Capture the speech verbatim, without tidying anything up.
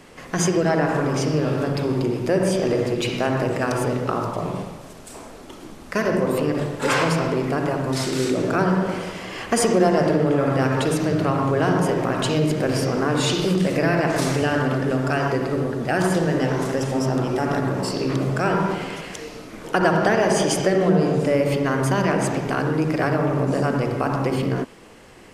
Asigurarea conexiunilor pentru utilități, electricitate, gaze, apă, care vor fi responsabilitatea Consiliului Local, asigurarea drumurilor de acces pentru ambulanțe, pacienți, personal și integrarea în planul local de drumuri, de asemenea, responsabilitatea Consiliului Local, adaptarea sistemului de finanțare al spitalului, crearea unui model adecvat de finanțare.